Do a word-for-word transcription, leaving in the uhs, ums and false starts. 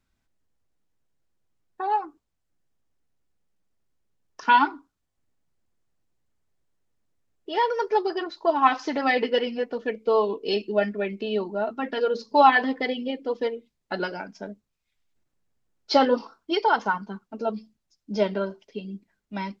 हाँ हाँ यार, मतलब अगर उसको हाफ से डिवाइड करेंगे तो फिर तो एक वन ट्वेंटी होगा, बट अगर उसको आधा करेंगे तो फिर अलग आंसर। चलो, ये तो आसान था, मतलब जनरल थिंग। मैं